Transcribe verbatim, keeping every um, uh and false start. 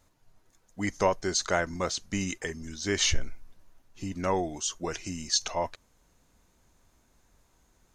We thought this guy must be a musician. He knows what he's talking.